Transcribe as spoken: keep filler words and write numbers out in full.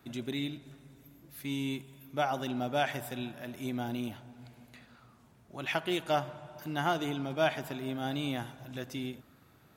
جبريل في بعض المباحث الإيمانية. والحقيقة أن هذه المباحث الإيمانية التي